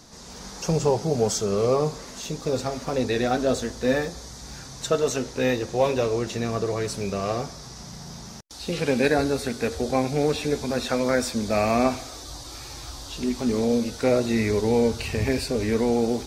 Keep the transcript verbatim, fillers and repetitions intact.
청소 후 모습. 싱크대 상판이 내려앉았을 때, 쳐졌을 때 이제 보강 작업을 진행하도록 하겠습니다. 싱크대 내려앉았을 때 보강 후 실리콘 다시 작업하겠습니다. 실리콘 여기까지 요렇게 해서 요렇게